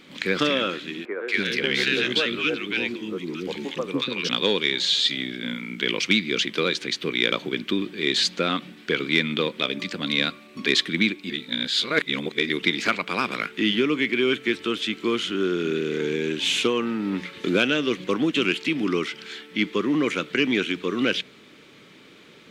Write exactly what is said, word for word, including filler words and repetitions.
Ah, sí. Tiene que ser los ordenadores y de los vídeos y toda esta historia. La juventud está perdiendo la bendita manía de escribir y de utilizar la palabra. Y yo lo que creo es que estos chicos eh, son ganados por muchos estímulos y por unos apremios y por unas